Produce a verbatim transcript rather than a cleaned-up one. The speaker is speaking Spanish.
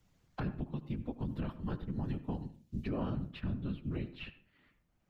Al poco tiempo contrajo matrimonio con Joan Chandos Bridge